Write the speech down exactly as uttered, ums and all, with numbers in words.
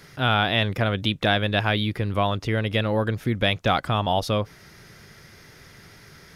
uh, and kind of a deep dive into how you can volunteer. And again, Oregon Food Bank dot com also.